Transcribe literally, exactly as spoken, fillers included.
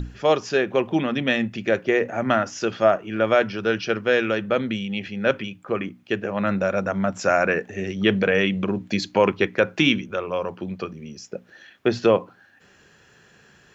Forse qualcuno dimentica che Hamas fa il lavaggio del cervello ai bambini fin da piccoli che devono andare ad ammazzare eh, gli ebrei brutti, sporchi e cattivi dal loro punto di vista. Questo